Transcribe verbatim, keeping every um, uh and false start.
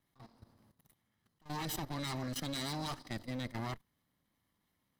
Todo eso con la evolución de aguas que tiene que ver